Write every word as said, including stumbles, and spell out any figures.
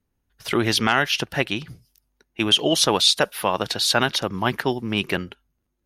Through his marriage to Peggy, he was also a stepfather to Senator Michael Meighen.